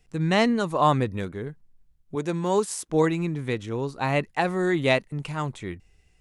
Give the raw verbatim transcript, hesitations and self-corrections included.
The men of Ahmednagar were the most sporting individuals I had ever yet encountered.